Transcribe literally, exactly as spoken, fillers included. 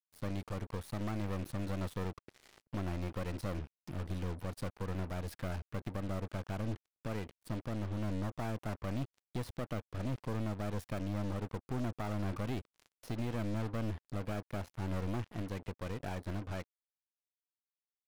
सैनिकहरूको सम्मान एवं सम्झना स्वरूप मनाइने गरिन्छ। अघिल्लो वर्ष कोरोना भाइरसका प्रतिबन्धहरूका कारण परेड सम्पन्न हुन नपाए तापनि यसपटक भने कोरोना भाइरसका नियमहरूको पूर्ण पालना गरी सिडनी र मेलबर्न लगायतका स्थानहरूमा एन्जाइटी परेड आयोजना भएको